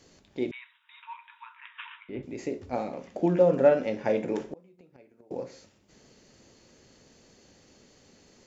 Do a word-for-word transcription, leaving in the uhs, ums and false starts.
Okay, they, they said uh, cool down, run, and hydro. What do you think hydro was?